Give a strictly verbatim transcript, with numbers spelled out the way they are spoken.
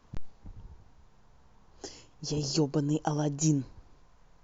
я ебаный аладдин